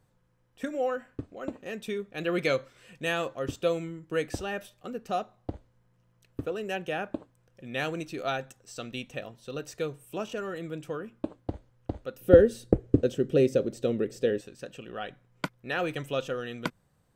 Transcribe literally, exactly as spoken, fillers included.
Two more. One and two. And there we go. Now our stone brick slabs on the top. Filling that gap. And now we need to add some detail. So let's go flush out our inventory. But first, let's replace that with stone brick stairs. It's actually right. Now we can flush our inventory.